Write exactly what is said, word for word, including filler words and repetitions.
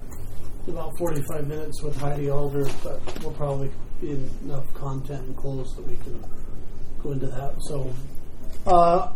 about forty-five minutes with Heidi Alder, but we'll probably be enough content and close that we can go into that. So, uh,